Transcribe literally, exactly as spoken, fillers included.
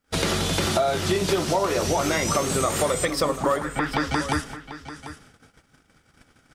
Uh, Ginger Warrior, what a name, comes in that follow. Thanks so much, bro.